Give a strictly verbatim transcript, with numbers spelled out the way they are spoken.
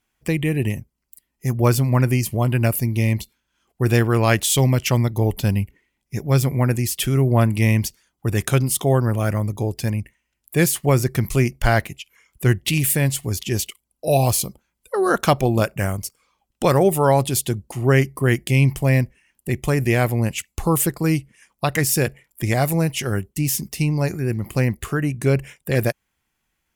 they did it in. It wasn't one of these one to nothing games where they relied so much on the goaltending. It wasn't one of these two to one games where they couldn't score and relied on the goaltending. This was a complete package. Their defense was just awesome. There were a couple letdowns, but overall just a great, great game plan. They played the Avalanche perfectly. Like I said, the Avalanche are a decent team lately. They've been playing pretty good. They had that